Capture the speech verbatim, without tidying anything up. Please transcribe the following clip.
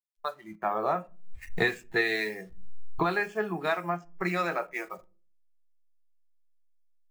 facilita, ¿verdad? Este, ¿cuál es el lugar más frío de la Tierra?